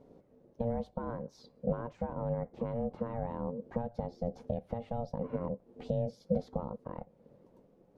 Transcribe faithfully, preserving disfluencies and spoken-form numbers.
In response, Matra owner Ken Tyrell protested to the officials and had Pease disqualified.